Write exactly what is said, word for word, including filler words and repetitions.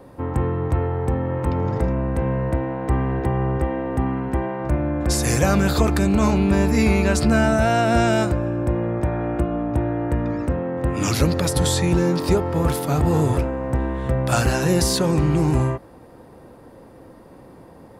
Será mejor que no me digas nada. No rompas tu silencio, por favor. Para eso no.